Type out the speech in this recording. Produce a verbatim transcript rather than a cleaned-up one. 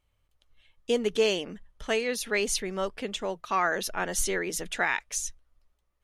In the game, players race remote-controlled cars on a series of tracks.